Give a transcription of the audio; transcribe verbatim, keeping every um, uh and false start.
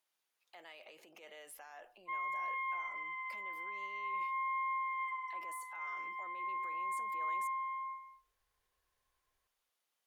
and I, I think it is that, you know, that um, kind of re, I guess, um, or maybe bringing some feelings